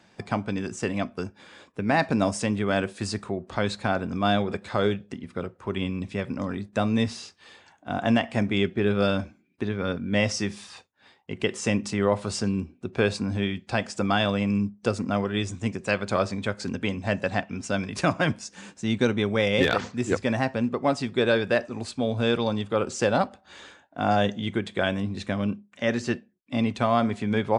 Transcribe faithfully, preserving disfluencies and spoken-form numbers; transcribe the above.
the company that's setting up the, the map, and they'll send you out a physical postcard in the mail with a code that you've got to put in if you haven't already done this. Uh, and that can be a bit of a bit of a mess if it gets sent to your office and the person who takes the mail in doesn't know what it is and thinks it's advertising, chucks it in the bin. Had that happen so many times. So you've got to be aware yeah. that this yep. is going to happen. But once you've got over that little small hurdle and you've got it set up, uh, you're good to go. And then you can just go and edit it anytime. If you move